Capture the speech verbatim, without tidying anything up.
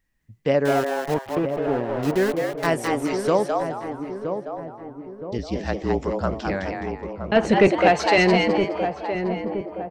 better, more capable leader as a result as you've had to overcome, Karen? That's a good question.